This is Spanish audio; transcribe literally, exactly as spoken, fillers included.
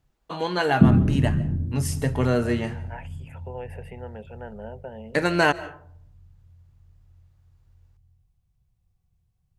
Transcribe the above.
Mona la vampira. No sé si te acuerdas de ella. Ah, hijo, esa sí no me suena nada, ¿eh? Era una